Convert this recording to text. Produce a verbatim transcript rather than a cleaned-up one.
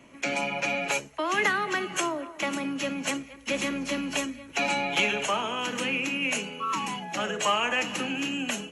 போடாமல் போட்ட மஞ்சம் ஜம் ஜம் ஜம் ஜம் இரு பார்வை அது பாடட்டும்